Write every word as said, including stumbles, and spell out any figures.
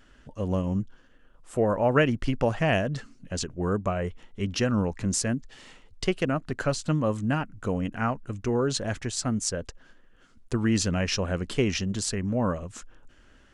alone, for already people had, as it were, by a general consent, taken up the custom of not going out of doors after sunset, the reason I shall have occasion to say more of.